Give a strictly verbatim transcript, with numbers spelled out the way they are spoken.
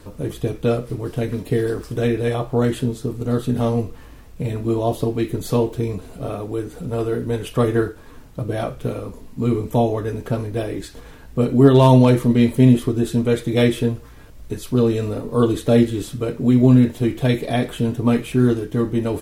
They've stepped up and we're taking care of the day-to-day operations of the nursing home, and we'll also be consulting uh, with another administrator about uh, moving forward in the coming days. But we're a long way from being finished with this investigation. It's really in the early stages, but we wanted to take action to make sure that there would be no